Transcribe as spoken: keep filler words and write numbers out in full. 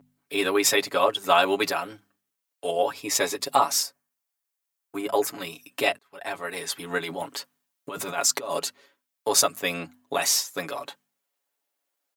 Either we say to God, thy will be done, or he says it to us. We ultimately get whatever it is we really want, whether that's God or something less than God.